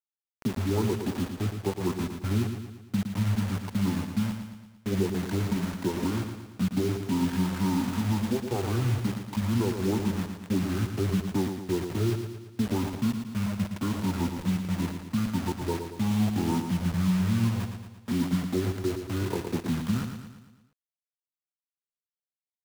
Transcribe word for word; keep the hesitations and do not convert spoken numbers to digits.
Pour moi, la protection parle avec nous, qui est une des priorités fondamentales de l'État. Et donc, je, je, je me dois quand même d'exprimer la voix de mes citoyens qui ont des préoccupations pour un site qui soutient de notre diversité, de notre nature, des milieux humides et des bons certains à protéger.